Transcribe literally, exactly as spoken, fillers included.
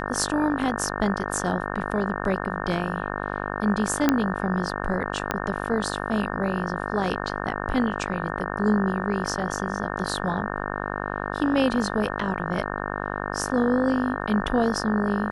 The storm had spent itself before the break of day, and descending from his perch with the first faint rays of light that penetrated the gloomy recesses of the swamp, he made his way out of it, slowly and toilsomely